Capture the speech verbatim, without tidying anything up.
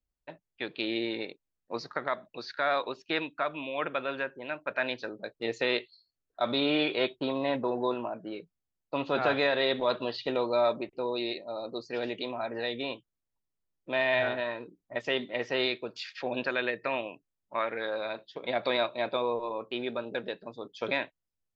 क्योंकि उसका कब उसका उसके कब मोड़ बदल जाती है ना, पता नहीं चलता। जैसे अभी एक टीम ने दो गोल मार दिए, तुम हाँ सोचोगे अरे बहुत मुश्किल होगा, अभी तो ये अ, दूसरी वाली टीम हार जाएगी। हाँ मैं ऐसे ही ऐसे ही कुछ फोन चला लेता हूँ और अ, छो- या तो या, या तो टीवी बंद कर देता हूँ, सोचोगे।